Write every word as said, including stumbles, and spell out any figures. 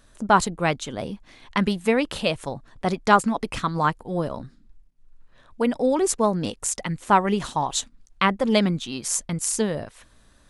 the butter gradually and be very careful that it does not become like oil. When all is well mixed and thoroughly hot, add the lemon juice and serve.